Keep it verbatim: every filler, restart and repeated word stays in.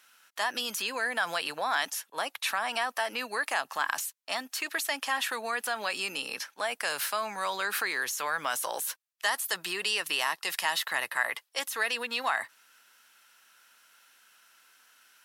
That means you earn on what you want, like trying out that new workout class, and two percent cash rewards on what you need, like a foam roller for your sore muscles. That's the beauty of the Active Cash credit card. It's ready when you are.